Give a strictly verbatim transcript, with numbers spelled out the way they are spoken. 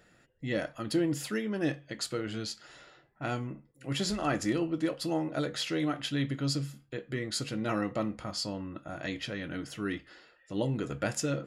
Yeah, I'm doing three minute exposures, um, which isn't ideal with the Optolong L Extreme actually, because of it being such a narrow bandpass on uh, H A and O three. The longer the better.